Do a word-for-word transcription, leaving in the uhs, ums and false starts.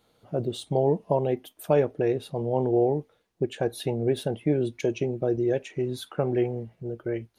had a small, ornate fireplace on one wall, which had seen recent use judging by the ashes crumbling in the grate.